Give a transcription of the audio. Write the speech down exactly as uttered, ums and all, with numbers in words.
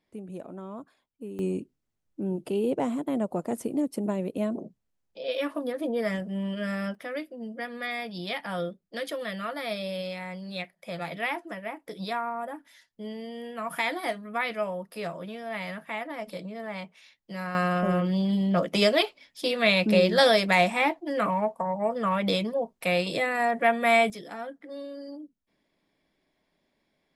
tìm hiểu nó thì ừ, cái bài hát này là của ca sĩ nào trình bày vậy em? Em không nhớ thì như là uh, Kendrick Lamar gì á. ừ nói chung là nó là à, nhạc thể loại rap mà rap tự do đó. Ừm, nó khá là viral, kiểu như là nó khá là kiểu như là à, Ừ. nổi tiếng ấy, khi mà cái Ừ. lời bài hát nó có nói đến một cái à, drama giữa